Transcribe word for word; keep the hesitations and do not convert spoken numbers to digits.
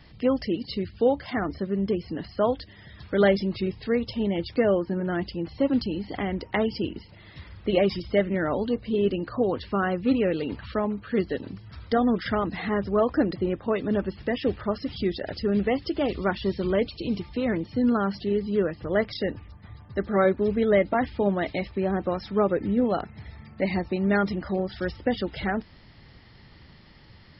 guilty to four counts of indecent assault relating to three teenage girls in the nineteen seventies and eighties. The eighty-seven-year-old appeared in court via video link from prison. Donald Trump has welcomed the appointment of a special prosecutor to investigate Russia's alleged interference in last year's U S election. The probe will be led by former F B I boss Robert Mueller. There have been mounting calls for a special counsel